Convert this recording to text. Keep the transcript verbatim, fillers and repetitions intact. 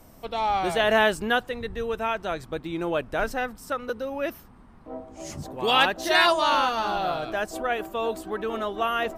This ad has nothing to do with hot dogs, but do you know what does have something to do with? Squatchella! That's right, folks. We're doing a live